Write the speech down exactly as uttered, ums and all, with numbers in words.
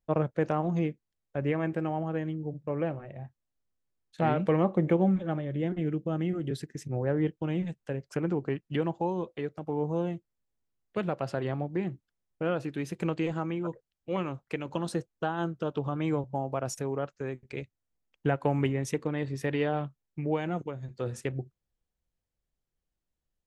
lo respetamos y prácticamente no vamos a tener ningún problema ya. O sea, Sí. por lo menos con- yo con la mayoría de mi grupo de amigos, yo sé que si me voy a vivir con ellos estaría excelente porque yo no jodo, ellos tampoco joden, pues la pasaríamos bien. Pero ahora, si tú dices que no tienes amigos, bueno, que no conoces tanto a tus amigos como para asegurarte de que la convivencia con ellos sí sería buena, pues entonces sí es bu-